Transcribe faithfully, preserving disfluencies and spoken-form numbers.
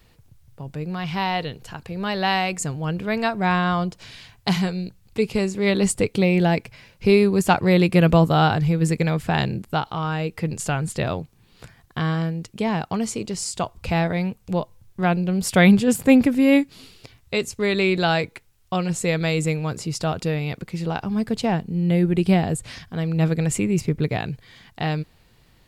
bobbing my head and tapping my legs and wandering around, um, because realistically, like, who was that really going to bother and who was it going to offend that I couldn't stand still? And yeah, honestly, just stop caring what random strangers think of you. It's really, like, honestly amazing once you start doing it, because you're like, oh my god, yeah, nobody cares and I'm never going to see these people again. Um,